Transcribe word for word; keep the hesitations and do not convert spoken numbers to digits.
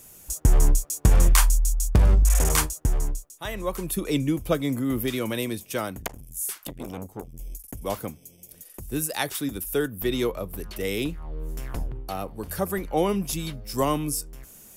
Hi and welcome to a new Plugin Guru video. My name is John. Skipping a little cool. Welcome. This is actually the third video of the day. Uh, we're covering O M G Drums